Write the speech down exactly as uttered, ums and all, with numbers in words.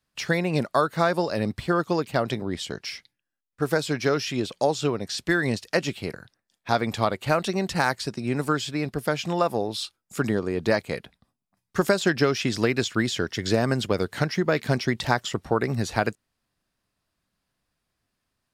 training in archival and empirical accounting research. Professor Joshi is also an experienced educator, having taught accounting and tax at the university and professional levels for nearly a decade. Professor Joshi's latest research examines whether country-by-country tax reporting has had a